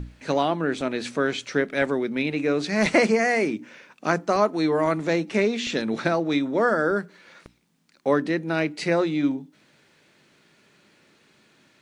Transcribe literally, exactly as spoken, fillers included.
kilometers on his first trip ever with me, and he goes, hey, hey, I thought we were on vacation. Well, we were. Or didn't I tell you